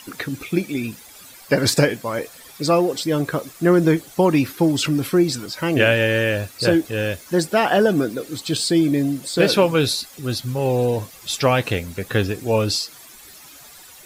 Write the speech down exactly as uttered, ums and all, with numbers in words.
completely devastated by it is I watch the uncut, you know, when the body falls from the freezer that's hanging. Yeah, yeah, yeah. yeah so yeah, yeah. there's that element that was just seen in certain... This one was, was more striking because it was